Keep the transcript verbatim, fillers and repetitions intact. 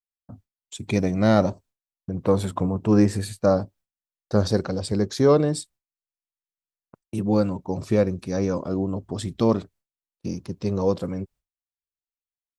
se queda en nada. Entonces, como tú dices, está, está cerca las elecciones y bueno, confiar en que haya algún opositor que, que tenga otra mentalidad.